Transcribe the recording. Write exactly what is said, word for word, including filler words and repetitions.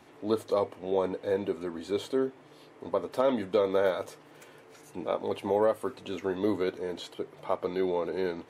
lift up one end of the resistor. And by the time you've done that, not much more effort to just remove it and pop a new one in.